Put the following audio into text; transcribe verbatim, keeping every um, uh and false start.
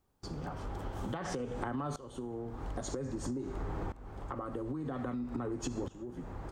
That said, I must also express dismay about the way that that narrative was woven.